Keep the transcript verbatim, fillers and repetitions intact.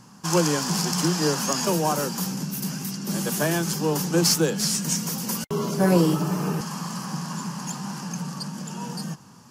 Williams, the junior from Stillwater, and the fans will miss this. Three.